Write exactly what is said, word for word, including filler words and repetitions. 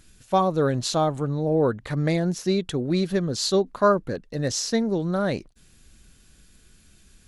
Father and sovereign Lord commands thee to weave him a silk carpet in a single night.